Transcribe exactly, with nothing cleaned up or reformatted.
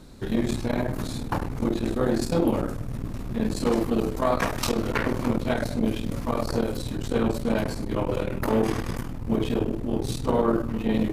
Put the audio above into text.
use tax, which is very similar. And so for the pro for the Oklahoma Tax Commission to process your sales tax and get all that enrolled, which it will start January